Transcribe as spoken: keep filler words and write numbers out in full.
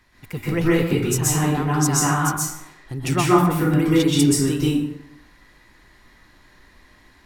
like a brick, brick had been tied around his heart and dropped from a bridge into a deep.